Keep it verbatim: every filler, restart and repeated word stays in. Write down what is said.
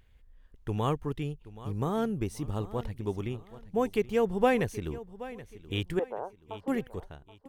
তোমাৰ প্ৰতি ইমান বেছি ভালপোৱা থাকিব বুলি মই কেতিয়াও ভবাই নাছিলো। এইটো এটা আচৰিত কথা।